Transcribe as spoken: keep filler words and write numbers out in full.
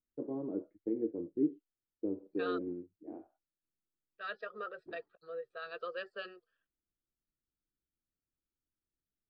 Azkaban als Gefängnis an sich, das, Ja, ähm, ja, da hatte ich auch immer Respekt vor, muss ich sagen. Also auch selbst wenn